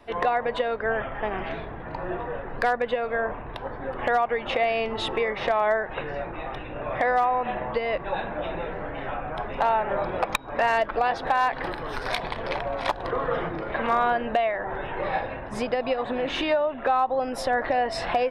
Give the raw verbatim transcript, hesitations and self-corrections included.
Garbage Ogre, hang on. Garbage Ogre, Heraldry Chain, Spear Shark, Heraldic, um, Bad Blast Pack, Come on Bear, Z W Ultimate Shield, Goblin Circus, Haste.